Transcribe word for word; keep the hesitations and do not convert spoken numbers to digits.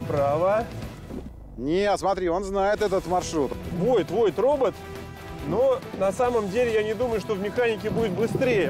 Право. Не, смотри, он знает этот маршрут. Воет, воет робот. Но на самом деле я не думаю, что в механике будет быстрее.